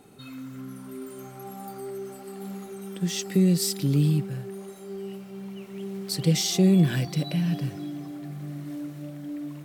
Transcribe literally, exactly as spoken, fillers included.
Du spürst Liebe zu der Schönheit der Erde.